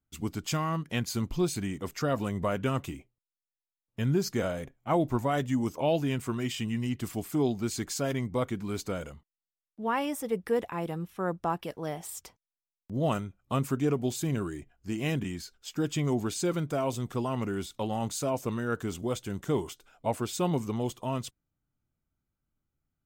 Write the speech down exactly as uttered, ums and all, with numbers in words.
with the charm and simplicity of traveling by donkey. In this guide, I will provide you with all the information you need to fulfill this exciting bucket list item. Why is it a good item for a bucket list? one. Unforgettable scenery. The Andes, stretching over seven thousand kilometers along South America's western coast, offer some of the most awe-inspiring